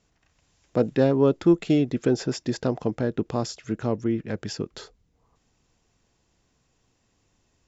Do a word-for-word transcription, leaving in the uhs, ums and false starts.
But there were two key differences this time compared to past recovery episodes.